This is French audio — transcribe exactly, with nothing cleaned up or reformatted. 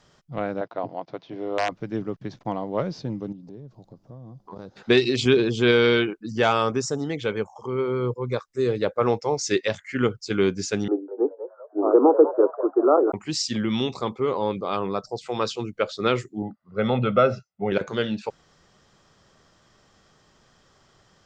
Ouais, d'accord. Bon, toi, tu veux un peu développer ce point-là. Ouais, c'est une bonne idée, pourquoi pas, hein. Ouais. Mais je, je, il y a un dessin animé que j'avais re-regardé euh, il y a pas longtemps, c'est Hercule, c'est le dessin animé. Où vraiment, en fait, il y a ce côté-là. Et en plus, il le montre un peu en, en la transformation du personnage, où vraiment de base, bon, il a quand même une forme